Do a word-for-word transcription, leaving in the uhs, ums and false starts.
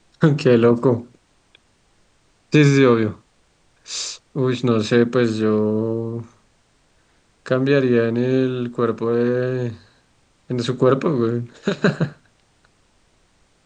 Qué loco. Sí, sí, sí, obvio. Uy, no sé, pues yo cambiaría en el cuerpo de... En su cuerpo, güey.